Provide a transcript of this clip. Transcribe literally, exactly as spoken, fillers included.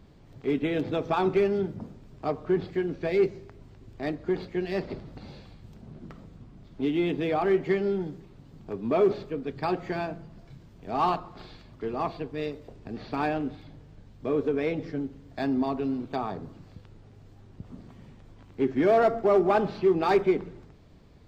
It is the fountain of Christian faith and Christian ethics. It is the origin of most of the culture, the arts, philosophy, and science, both of ancient and modern times. If Europe were once united